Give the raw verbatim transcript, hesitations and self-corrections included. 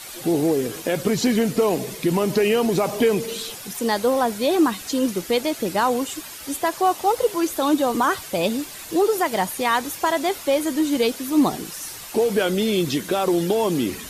corroer. É preciso, então, que mantenhamos atentos. O senador Lazier Martins, do P D T gaúcho, destacou a contribuição de Omar Ferri, um dos agraciados para a defesa dos direitos humanos. Coube a mim indicar um nome